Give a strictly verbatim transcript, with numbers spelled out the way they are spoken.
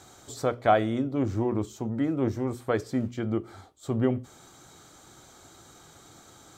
caindo, juros subindo, juros faz sentido subir um